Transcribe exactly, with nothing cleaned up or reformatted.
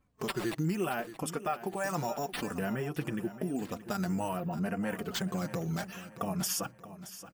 Koska, siis millään, koska tämä koko elämä on absurdia ja me ei jotenkin niinku kuuluta tänne maailmaan meidän merkityksen kaipeumme kanssa.